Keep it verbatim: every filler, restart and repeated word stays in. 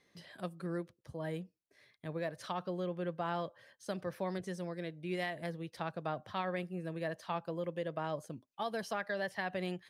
of group play. And we got to talk a little bit about some performances, and we're going to do that as we talk about power rankings. And we got to talk a little bit about some other soccer that's happening